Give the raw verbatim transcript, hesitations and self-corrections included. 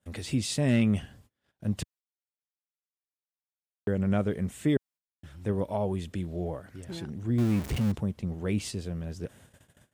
because he's saying until and another inferior, there will always be war. Yeah. So really pinpointing racism as the